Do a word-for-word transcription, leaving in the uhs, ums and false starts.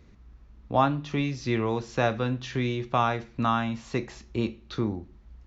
one three zero seven three five nine six eight two